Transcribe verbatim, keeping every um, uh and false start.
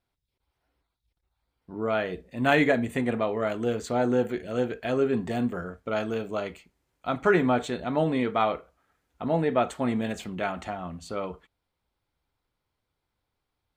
Right. And now you got me thinking about where I live. So I live I live I live in Denver, but I live like I'm pretty much I'm only about I'm only about twenty minutes from downtown. So